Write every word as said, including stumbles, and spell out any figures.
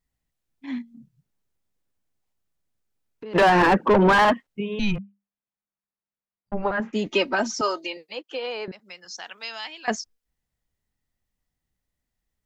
Pero, ajá, ¿cómo así? ¿Cómo así? ¿Qué pasó? Tiene que desmenuzarme más el asunto.